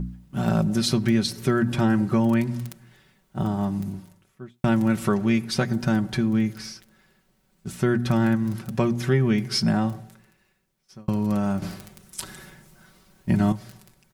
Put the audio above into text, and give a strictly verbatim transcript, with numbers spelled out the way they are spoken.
Uh, this will be his third time going. Um, first time went for a week, second time two weeks, the third time about three weeks now. So, uh, you know,